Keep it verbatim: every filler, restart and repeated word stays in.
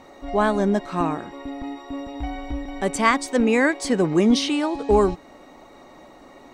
while in the car. Attach the mirror to the windshield or